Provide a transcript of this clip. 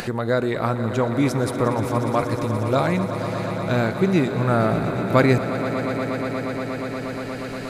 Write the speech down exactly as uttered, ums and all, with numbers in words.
che magari hanno già un business però non fanno marketing online, eh, quindi una varietà